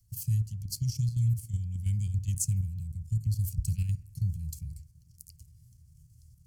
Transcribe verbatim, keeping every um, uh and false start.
fällt die Bezuschussung für November und Dezember in der Überbrückungshilfe drei komplett weg.